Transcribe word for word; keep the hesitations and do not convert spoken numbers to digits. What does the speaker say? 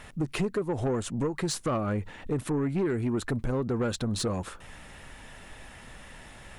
The kick of a horse broke his thigh, and for a year he was compelled to rest himself.